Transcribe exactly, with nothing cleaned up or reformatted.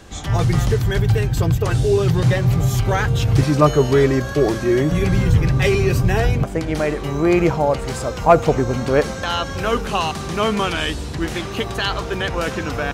I've been stripped from everything, so I'm starting all over again from scratch. This is like a really important viewing. You're going to be using an alias name. I think you made it really hard for yourself. I probably wouldn't do it. Uh, no car, no money. We've been kicked out of the networking event.